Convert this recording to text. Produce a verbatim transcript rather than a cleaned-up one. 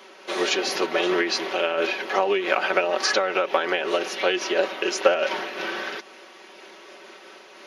was just the main reason that probably I haven't started up my main Let's Plays yet, is that